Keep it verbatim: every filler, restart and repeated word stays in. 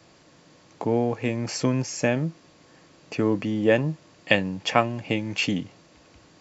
Goh Heng Soon Sam Teo Bee Yen and Chan Heng Chee